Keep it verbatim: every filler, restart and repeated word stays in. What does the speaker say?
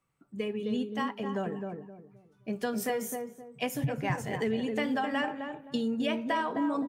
debilita el dólar. Entonces, eso es lo que hace. Debilita el dólar, inyecta un montón